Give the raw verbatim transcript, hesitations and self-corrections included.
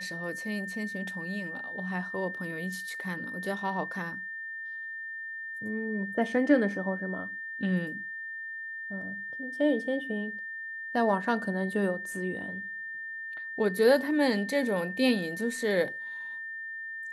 时候千与千寻重映了，我还和我朋友一起去看呢，我觉得好好看。嗯，在深圳的时候是吗？嗯，嗯，这《千与千寻》在网上可能就有资源。我觉得他们这种电影就是